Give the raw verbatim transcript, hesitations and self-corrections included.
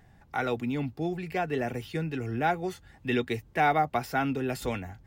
a la opinión pública de la región de los lagos de lo que estaba pasando en la zona.